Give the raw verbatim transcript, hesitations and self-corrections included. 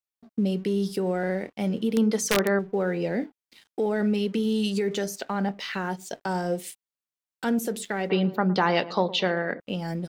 Maybe you're an eating disorder warrior, or maybe you're just on a path of unsubscribing from diet culture and